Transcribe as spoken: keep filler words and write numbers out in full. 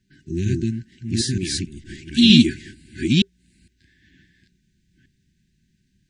Ладан и Смирну. И... и...